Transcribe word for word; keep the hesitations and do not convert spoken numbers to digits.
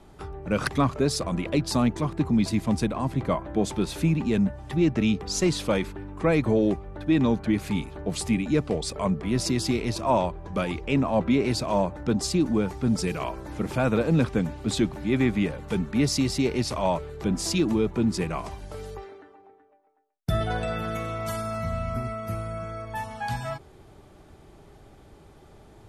Rig klagtes aan die Uitsaai Klagtekommissie van Suid-Afrika, posbus vier een twee drie ses vyf, Craig Hall twee nul twee vier, of stuur die e-pos aan b c c s a by n a b s a punt co punt z a. Vir verdere inligting, besoek w w w punt b c c s a punt co punt z a.